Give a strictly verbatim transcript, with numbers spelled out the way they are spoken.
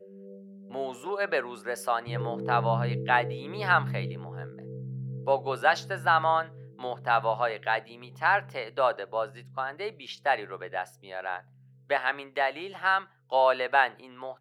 موضوع به روز رسانی محتواهای قدیمی هم خیلی مهمه. با گذشت زمان محتواهای قدیمی تر تعداد بازدید کننده بیشتری رو به دست میارن. به همین دلیل هم غالباً این محتوا